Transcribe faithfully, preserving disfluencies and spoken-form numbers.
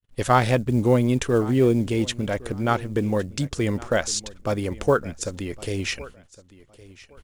If I had been going into a real engagement, I could not have been more deeply impressed by the importance of the occasion.